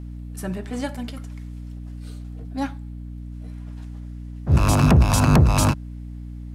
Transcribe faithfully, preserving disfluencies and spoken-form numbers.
Ça me fait plaisir, t'inquiète. Viens.